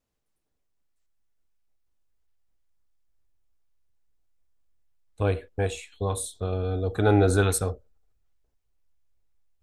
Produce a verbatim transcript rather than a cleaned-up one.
طيب ماشي خلاص، آه، لو كده ننزلها سوا.